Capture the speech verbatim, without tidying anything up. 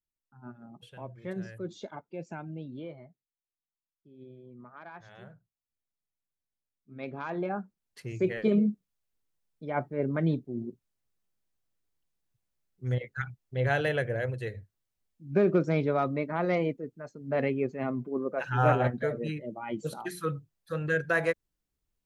हाँ, क्वेश्चन पूछा ऑप्शंस है। कुछ आपके सामने ये है कि महाराष्ट्र, हाँ। मेघालय, ठीक है। सिक्किम या फिर मणिपुर। मेघा मेघालय लग रहा है मुझे। बिल्कुल सही जवाब, मेघालय। ये तो इतना सुंदर है कि उसे हम पूर्व का हाँ, स्विट्जरलैंड कह क्योंकि देते हैं भाई उसकी साहब। सु, सुंदरता के